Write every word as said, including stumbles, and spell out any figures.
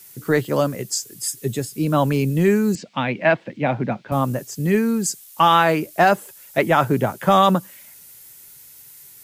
the curriculum, it's, it's just email me, newsif at yahoo dot com. That's newsif at yahoo dot com.